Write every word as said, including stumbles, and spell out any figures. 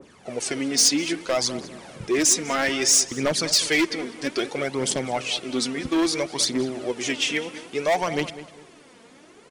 como feminicídio, caso desse, mas ele não satisfeito, tentou encomendou sua morte em dois mil e doze, não conseguiu o objetivo e novamente